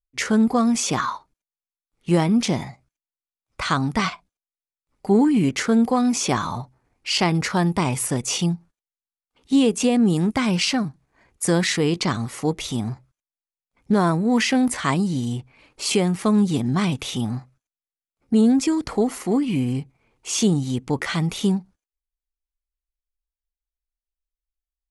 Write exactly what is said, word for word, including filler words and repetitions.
春光晓，元稹，唐代。谷雨春光晓，山川带色青。夜间明代盛，则水涨浮萍。暖屋生蚕蚁，宣风饮麦庭。鸣鸠徒浮语，信已不堪听。